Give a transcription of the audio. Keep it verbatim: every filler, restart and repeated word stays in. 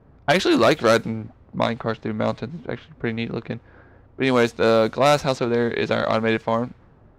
I actually like riding minecarts through mountains. It's actually pretty neat looking. But anyways, the glass house over there is our automated farm.